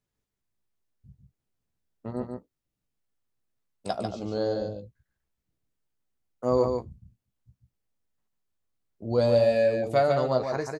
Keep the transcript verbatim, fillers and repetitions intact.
م- م. لا مش م... اه و... وفعلا هو الحارس